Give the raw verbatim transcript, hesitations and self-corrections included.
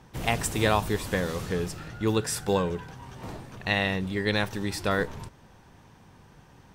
X to get off your Sparrow, because you'll explode and you're gonna have to restart.